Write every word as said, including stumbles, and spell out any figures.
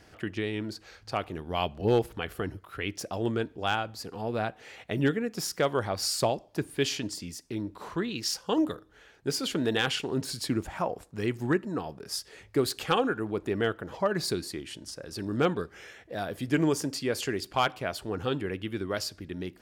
Doctor James, talking to Rob Wolf, my friend who creates Element Labs and all that. And you're going to discover how salt deficiencies increase hunger. This is from the National Institute of Health. They've written all this. It goes counter to what the American Heart Association says. And remember, uh, if you didn't listen to yesterday's podcast one hundred, I give you the recipe to make